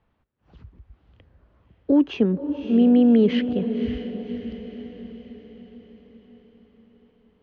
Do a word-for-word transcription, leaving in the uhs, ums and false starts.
учим мимимишки